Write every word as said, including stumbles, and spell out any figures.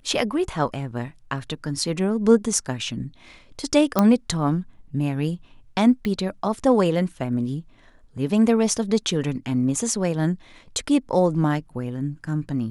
She agreed, however, after considerable discussion, to take only Tom, Mary, and Peter of the Whalen family, leaving the rest of the children and Missus Whalen to keep old Mike Whalen company.